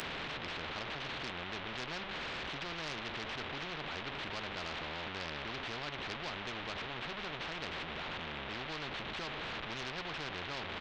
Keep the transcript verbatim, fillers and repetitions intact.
가로차 소식이 있는데, 문제는 기존에 이제 대지가 보증에서 발급 기관에 따라서 네. 이게 대환이 되고 안 되고가 조금 세부적인 차이가 있습니다. 음. 요거는 직접 문의를 해보셔야 돼서